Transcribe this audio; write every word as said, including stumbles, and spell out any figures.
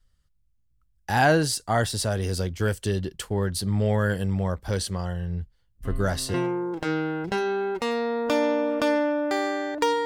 as our society has like drifted towards more and more postmodern progressive